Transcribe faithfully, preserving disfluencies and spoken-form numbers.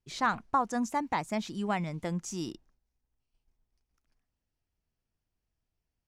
以上，暴增三百三十一万人登记。